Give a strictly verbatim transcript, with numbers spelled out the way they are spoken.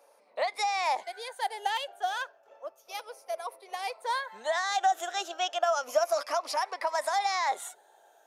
Bitte! Denn hier ist eine Leiter. Und hier muss ich dann auf die Leiter? Nein, du hast den richtigen Weg genommen. Aber wieso hast du auch kaum Schaden bekommen? Was soll das?